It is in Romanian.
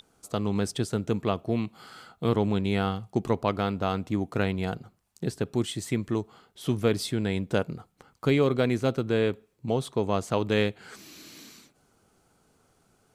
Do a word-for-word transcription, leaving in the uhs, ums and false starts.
Asta numesc ce se întâmplă acum în România cu propaganda anti-ucrainiană. Este pur și simplu subversiune internă. Că e organizată de Moscova sau de